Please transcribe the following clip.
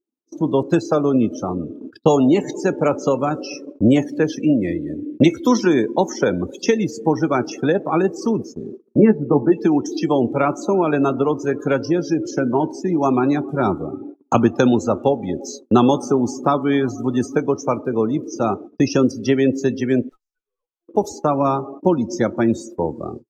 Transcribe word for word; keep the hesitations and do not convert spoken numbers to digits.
do Tesaloniczan. Kto nie chce pracować, niech też i nie je. Niektórzy, owszem, chcieli spożywać chleb, ale cudzy, nie zdobyty uczciwą pracą, ale na drodze kradzieży, przemocy i łamania prawa. Aby temu zapobiec, na mocy ustawy z dwudziestego czwartego lipca tysiąc dziewięćset dziewiętnastego powstała Policja Państwowa.